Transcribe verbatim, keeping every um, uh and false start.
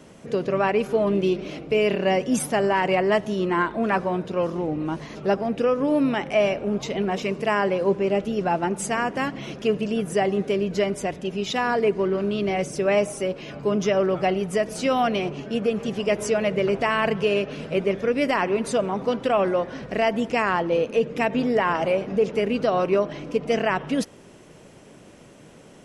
Trovare i fondi per installare a Latina una control room. La control room è un, una centrale operativa avanzata che utilizza l'intelligenza artificiale, colonnine S O S con geolocalizzazione, identificazione delle targhe e del proprietario, insomma un controllo radicale e capillare del territorio che terrà più